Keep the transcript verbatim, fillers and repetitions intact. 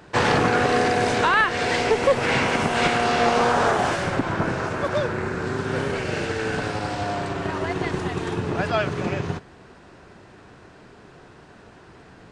Ah! I thought it was going in.